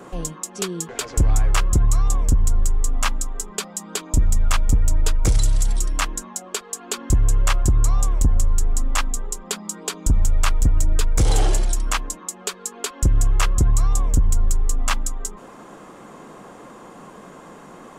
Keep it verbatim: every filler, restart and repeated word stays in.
A D has arrived.